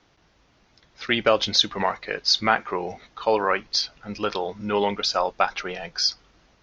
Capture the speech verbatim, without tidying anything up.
Three Belgian supermarkets, Makro, Colruyt and Lidl, no longer sell battery eggs.